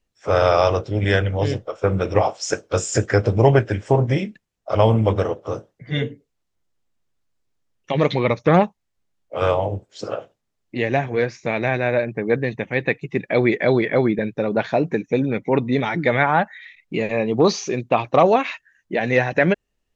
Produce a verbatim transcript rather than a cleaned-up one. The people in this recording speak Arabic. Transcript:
فعلى طول يعني معظم مم. الافلام بنروحها في السينما، بس كتجربه الفور دي انا عمري ما جربتها. مم. عمرك ما جربتها؟ آه، عمري بصراحه. يا لهوي يا اسطى، لا لا لا، انت بجد انت فايتك كتير قوي قوي قوي. ده انت لو دخلت الفيلم فور دي مع الجماعه، يعني بص انت هتروح، يعني هتعمل